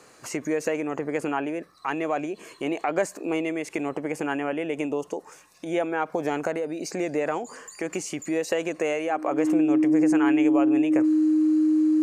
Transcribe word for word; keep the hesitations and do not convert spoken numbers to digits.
C P S I की notification आने आने वाली है, यानी अगस्त महीने में इसकी नोटिफिकेशन आने वाली है। लेकिन दोस्तों ये मैं आपको जानकारी अभी इसलिए दे रहा हूँ क्योंकि सी पी एस आई की तैयारी आप अगस्त में नोटिफिकेशन आने के बाद में नहीं कर